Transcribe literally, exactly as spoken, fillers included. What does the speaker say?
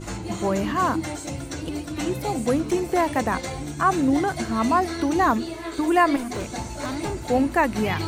ᱵᱚᱭᱦᱟ, ᱤᱧ ᱛᱤᱥ ᱦᱚᱸ ᱵᱟᱹᱧ ᱪᱤᱱᱛᱟᱹ ᱟᱠᱟᱫᱟ ᱟᱢ ᱱᱩᱱᱟᱹᱜ ᱦᱟᱢᱟᱞ ᱛᱩᱞᱟᱢ ᱛᱩᱞᱟ ᱢᱮᱱᱛᱮ᱾ ᱟᱢᱫᱚᱢ ᱠᱚᱝᱠᱟ ᱜᱮᱭᱟ ᱾